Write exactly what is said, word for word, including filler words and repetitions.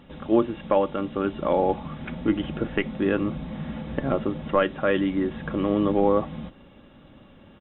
Großes baut, dann soll es auch wirklich perfekt werden. Ja, also zweiteiliges Kanonenrohr.